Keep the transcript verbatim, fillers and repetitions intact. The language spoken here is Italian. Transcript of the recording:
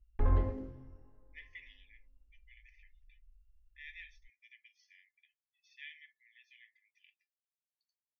Nel finale, dopo il rifiuto, Ariel scomparebbe per sempre, insieme con l'isola incantata.